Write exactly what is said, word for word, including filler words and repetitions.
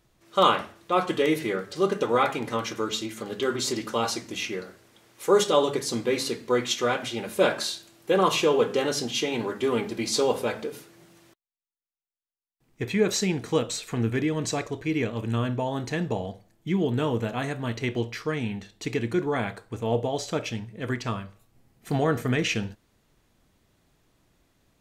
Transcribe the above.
Hi, Doctor Dave here to look at the racking controversy from the Derby City Classic this year. First I'll look at some basic brake strategy and effects, then I'll show what Dennis and Shane were doing to be so effective. If you have seen clips from the video encyclopedia of nine ball and ten ball, you will know that I have my table trained to get a good rack with all balls touching every time. For more information,